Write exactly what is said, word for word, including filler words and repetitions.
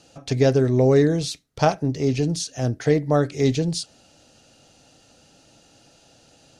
together lawyers, patent agents, and trademark agents